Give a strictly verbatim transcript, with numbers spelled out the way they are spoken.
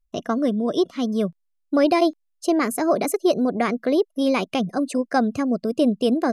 sẽ có người mua ít hay nhiều. Mới đây, trên mạng xã hội đã xuất hiện một đoạn clip ghi lại cảnh ông chú cầm theo một túi tiền tiến vào